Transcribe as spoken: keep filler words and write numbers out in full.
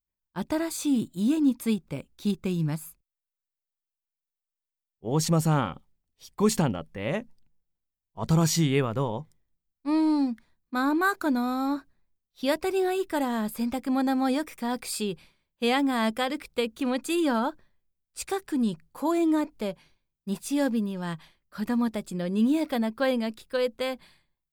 新しい家について聞いています。大島さん、引っ越したんだって？新しい家はどう？うん、まあまあかな。日当たりがいいから洗濯物もよく乾くし、部屋が明るくて気持ちいいよ。近くに公園があって、日曜日には子供たちの賑やかな声が聞こえて、